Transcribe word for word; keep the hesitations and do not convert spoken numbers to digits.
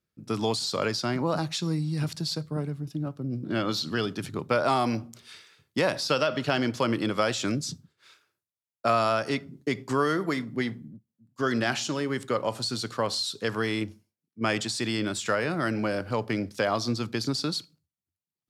the Law Society saying, well, actually, you have to separate everything up. And you know, it was really difficult. But, um, yeah, so that became Employment Innovations. Uh, it it grew. We we grew nationally. We've got offices across every major city in Australia, and we're helping thousands of businesses.